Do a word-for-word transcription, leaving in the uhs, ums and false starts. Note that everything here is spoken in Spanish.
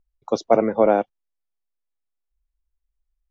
para mejorar.